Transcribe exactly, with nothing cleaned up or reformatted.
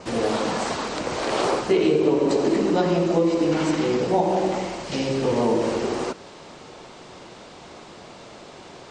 で、えーと、ちょっと曲が変更していますけれども、えーと